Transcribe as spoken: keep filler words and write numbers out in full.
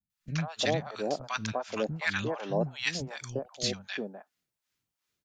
Tragerea în spatele frontierelor nu este o opțiune.